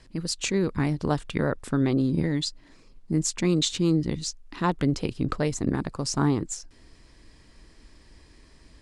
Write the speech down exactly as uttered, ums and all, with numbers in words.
It was true. I had left Europe for many years, and strange changes had been taking place in medical science.